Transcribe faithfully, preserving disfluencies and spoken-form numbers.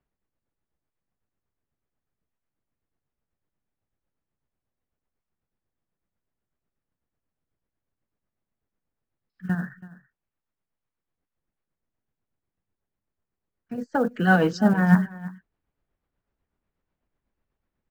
ค่ะ ที่สุดเลยใช่ไหม?